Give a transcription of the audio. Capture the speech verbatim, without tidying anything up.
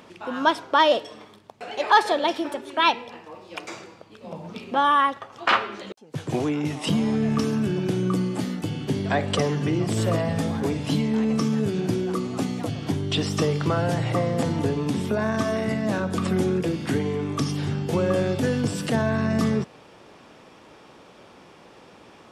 You must buy it. And also like and subscribe. Bye. With you, I can't be sad with you. Just take my hand and fly up through the dreams where the sky